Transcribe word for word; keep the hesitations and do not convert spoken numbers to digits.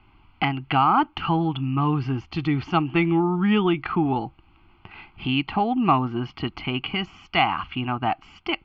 And God told Moses to do something really cool. He told Moses to take his staff, you know, that stick